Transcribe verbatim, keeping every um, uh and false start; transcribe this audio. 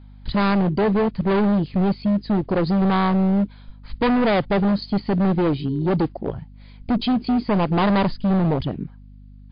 Přáno devět dlouhých měsíců k rozjímání v ponuré pevnosti sedmi věží Jedikule, tyčící se nad Marmarským mořem.